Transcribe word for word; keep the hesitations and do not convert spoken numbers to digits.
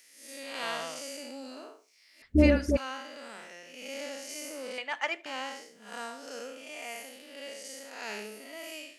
फिर उसके है ना, अरे